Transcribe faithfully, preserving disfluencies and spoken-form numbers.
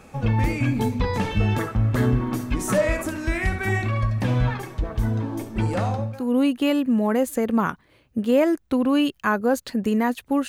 ᱛᱩᱨᱩᱭᱜᱮᱞ ᱢᱚᱬᱮ ᱥᱮᱨᱢᱟ ᱜᱮᱞ ᱛᱩᱨᱩᱭ ᱟᱜᱚᱥᱴ ᱫᱤᱱᱟᱡᱽᱯᱩᱨ